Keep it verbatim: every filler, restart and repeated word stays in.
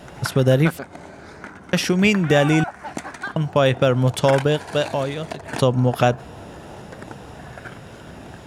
اسپدری شومین دلیل پایپر مطابق به آیات کتاب مقدس